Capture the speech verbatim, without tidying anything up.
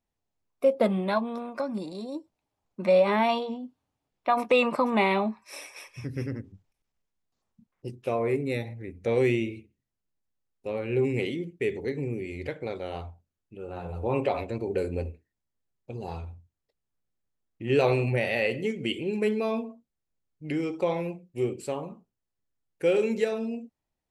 Cái tình ông có nghĩ về ai trong tim không nào? Thì tôi ấy nha, vì tôi tôi luôn nghĩ về một cái người rất là là là, là quan trọng trong cuộc đời mình, đó là lòng mẹ như biển mênh mông đưa con vượt sóng cơn giông.